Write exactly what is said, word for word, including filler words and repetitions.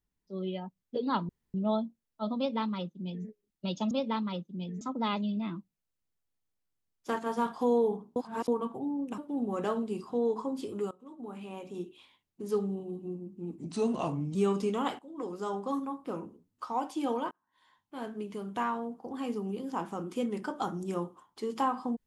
rồi uh, dưỡng ẩm thôi. Còn không biết da mày thì mày mày chẳng biết da mày thì mày sóc da như thế nào? Da ta da khô, khô nó cũng lúc mùa đông thì khô không chịu được, lúc mùa hè thì dùng dưỡng ẩm nhiều thì nó lại cũng đổ dầu cơ, nó kiểu khó chịu lắm. Là bình thường tao cũng hay dùng những sản phẩm thiên về cấp ẩm nhiều chứ tao không